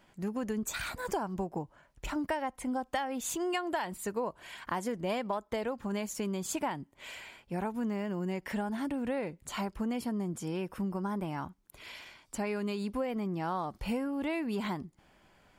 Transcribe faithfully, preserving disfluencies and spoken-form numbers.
누구 눈치 하나도 안 보고 평가 같은 거 따위 신경도 안 쓰고 아주 내 멋대로 보낼 수 있는 시간. 여러분은 오늘 그런 하루를 잘 보내셨는지 궁금하네요. 저희 오늘 이 부에는요, 배우를 위한